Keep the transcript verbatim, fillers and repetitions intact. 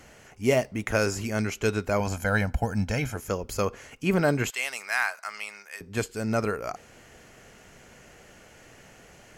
yet because he understood that that was a very important day for Philip. So even understanding that, I mean, it just another... Uh,